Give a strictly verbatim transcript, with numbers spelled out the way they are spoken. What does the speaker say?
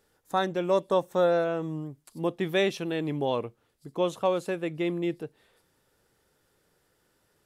find a lot of um, motivation anymore, because how I say, the game need